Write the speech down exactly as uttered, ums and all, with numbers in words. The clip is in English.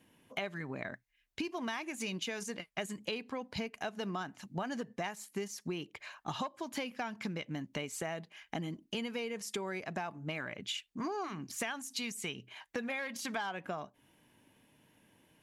everywhere. People magazine chose it as an April pick of the month, one of the best this week. A hopeful take on commitment, they said, and an innovative story about marriage. Mmm, sounds juicy. The Marriage Sabbatical.